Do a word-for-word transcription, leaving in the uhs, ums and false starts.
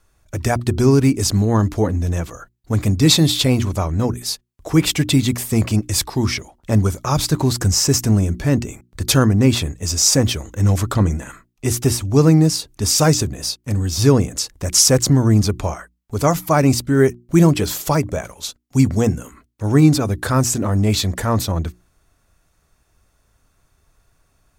Adaptability is more important than ever. When conditions change without notice, quick strategic thinking is crucial, and with obstacles consistently impending, determination is essential in overcoming them. It's this willingness, decisiveness, and resilience that sets Marines apart. With our fighting spirit, we don't just fight battles, we win them. Marines are the constant our nation counts on to